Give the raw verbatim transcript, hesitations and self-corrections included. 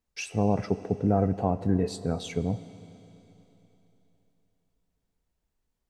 Şu sıralar çok popüler bir tatil destinasyonu.